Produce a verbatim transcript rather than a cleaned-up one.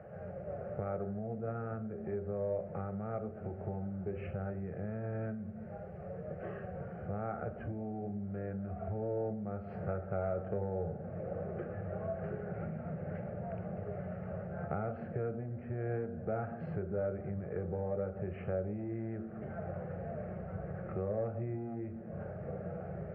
فرمودند اذا امرتکم بشیء فأتوا منه ما استطعتم. عرض کردیم که بحث در این عبارت شریف گاهی